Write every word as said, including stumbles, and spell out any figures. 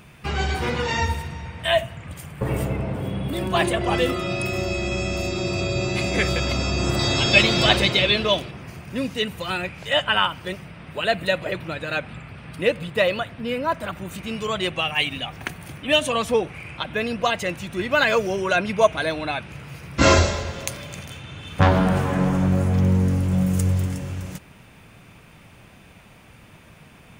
Eh, nimpathe pabendo. Apeni nimpathe jebendo. Nyunten fa eh ala pen wala bila baye kuna jarabi. Ne bita e ma ni ngatra profiter ndoro de bagailla. Ibe soro so apeni nimpathe ntito ibana yo wo wo la mi bo palen wona bi.